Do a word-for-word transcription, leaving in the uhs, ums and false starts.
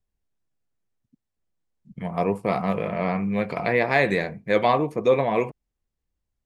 معروفة ع- عنك، هي عادي يعني، هي معروفة، دولة معروفة.